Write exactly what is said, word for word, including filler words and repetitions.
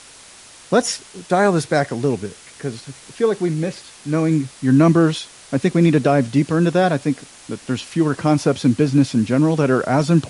Let's dial this back a little bit, because I feel like we missed knowing your numbers. I think we need to dive deeper into that. I think that there's fewer concepts in business in general that are as important.